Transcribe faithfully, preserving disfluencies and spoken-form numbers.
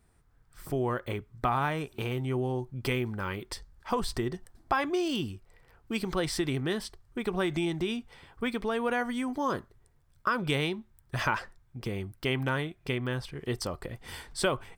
for a biannual game night hosted by me. We can play City of Mist. We can play D and D. We can play whatever you want. I'm game. Ha, game. Game night, game master. It's okay. So